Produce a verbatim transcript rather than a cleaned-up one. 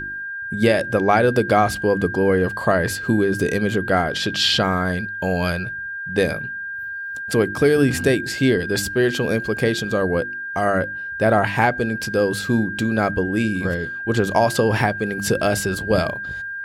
Yet the light of the gospel of the glory of Christ, who is the image of God, should shine on them. So it clearly states here the spiritual implications are what are that are happening to those who do not believe, right. which is also happening to us as well.